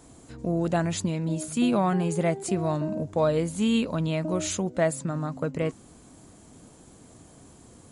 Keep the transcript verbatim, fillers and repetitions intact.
U današnjoj emisiji o neizrecivom u poeziji, o Njegošu, pesmama koje pre